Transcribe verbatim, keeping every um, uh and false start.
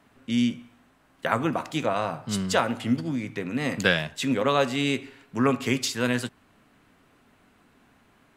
이 약을 막기가 쉽지 않은 빈부국이기 때문에 네. 지금 여러 가지 물론 게이츠 재단에서